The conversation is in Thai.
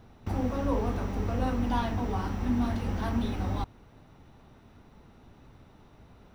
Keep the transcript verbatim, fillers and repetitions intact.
กูก็รู้ว่าแต่กูก็เลิกไม่ได้ปะวะมันมาถึงขั้นนี้แล้วอะ